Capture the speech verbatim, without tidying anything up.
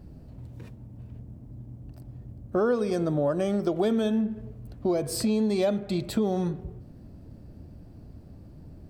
Early in the morning, the women who had seen the empty tomb